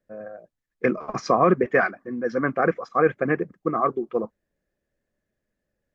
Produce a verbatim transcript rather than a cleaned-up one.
آه، الاسعار بتعلى، لان زي ما انت عارف اسعار الفنادق بتكون عرض وطلب.